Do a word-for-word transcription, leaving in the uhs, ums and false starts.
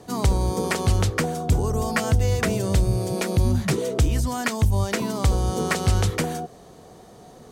Oh, my baby, oh, this one no funny, oh.